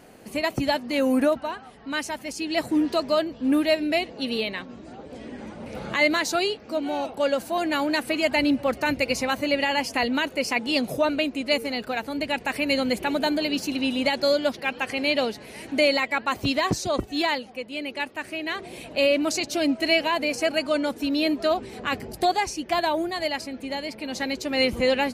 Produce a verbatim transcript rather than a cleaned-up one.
Tercera ciudad de Europa más accesible junto con Nuremberg y Viena. Además, hoy, como colofón a una feria tan importante que se va a celebrar hasta el martes aquí en Juan veintitrés, en el corazón de Cartagena, y donde estamos dándole visibilidad a todos los cartageneros de la capacidad social que tiene Cartagena, eh, hemos hecho entrega de ese reconocimiento a todas y cada una de las entidades que nos han hecho merecedoras